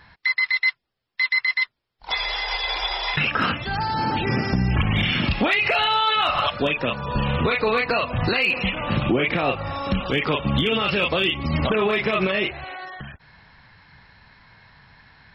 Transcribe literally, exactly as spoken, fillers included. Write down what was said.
Wake up! Wake up! Wake up! Wake up! Late! Wake up! Wake up! 일어나세요, 빨리! 빨리 wake up, mate!